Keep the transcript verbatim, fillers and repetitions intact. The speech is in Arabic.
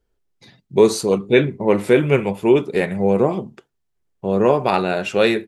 بص، هو الفيلم هو الفيلم المفروض يعني هو رعب. هو رعب على شوية